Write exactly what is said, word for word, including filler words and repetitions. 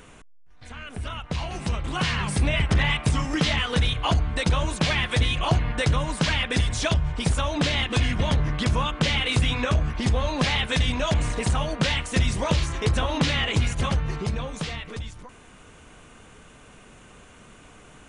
Time's up, over, blow, snap back to reality. Oh, there goes gravity. Oh, there goes rabbit. He choke. He's so mad, but he won't give up. Daddies, he know he won't have it. He knows his whole back to these ropes. It don't matter. He's dope. He knows that, but he's.